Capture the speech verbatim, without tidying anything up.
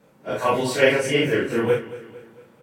a couple strikeouts a game, they're, they're